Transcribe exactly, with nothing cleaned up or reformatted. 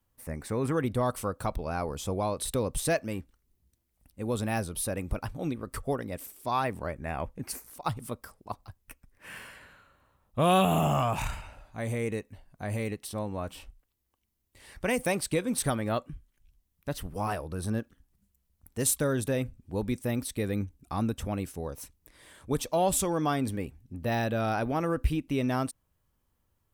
thing. So it was already dark for a couple hours. So while it still upset me, it wasn't as upsetting, but I'm only recording at five right now. It's five o'clock. Ah, oh, I hate it. I hate it so much. But hey, Thanksgiving's coming up. That's wild, isn't it? This Thursday will be Thanksgiving on the twenty-fourth, which also reminds me that uh, I want to repeat the announcement.